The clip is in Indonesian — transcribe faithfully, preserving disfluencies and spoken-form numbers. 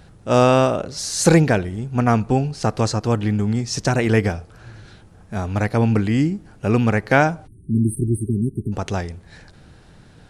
uh, seringkali menampung satwa-satwa dilindungi secara ilegal. Nah, mereka membeli, lalu mereka mendistribusikannya ke tempat lain.